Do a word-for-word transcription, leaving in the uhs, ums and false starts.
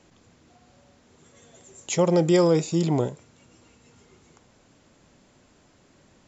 черно белые фильмы